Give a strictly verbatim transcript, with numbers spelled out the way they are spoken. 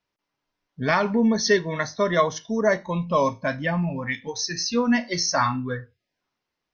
L'album segue una storia oscura e contorta di amore, ossessione e sangue.